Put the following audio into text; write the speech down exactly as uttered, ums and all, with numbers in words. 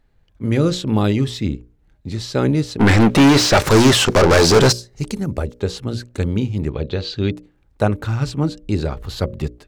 مےٚ ٲس مایوسی زِ سٲنِس محنتی صفٲیی سپروائزرس ہیٚکہِ نہٕ بجٹس منٛز کمی ہٕنٛدِ وجہ سۭتۍ تنخواہس منٛز اضافہٕ سپدِتھ۔